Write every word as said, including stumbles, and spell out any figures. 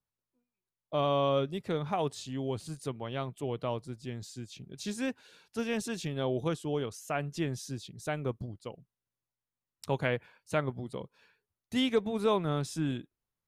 呃，你可能好奇我是怎么样做到这件事情的。其实这件事情呢，我会说有三件事情，三个步骤。OK， 三个步骤。第一个步骤呢是